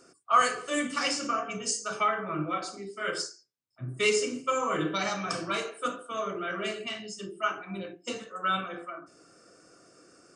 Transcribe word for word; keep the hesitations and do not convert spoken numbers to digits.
All right, third Taisabaki, this is the hard one. Watch me first. I'm facing forward. If I have my right foot forward, my right hand is in front, I'm going to pivot around my front.